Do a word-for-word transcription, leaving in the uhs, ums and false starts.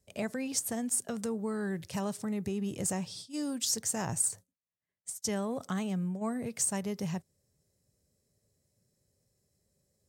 every sense of the word, California Baby is a huge success. Still, I am more excited to have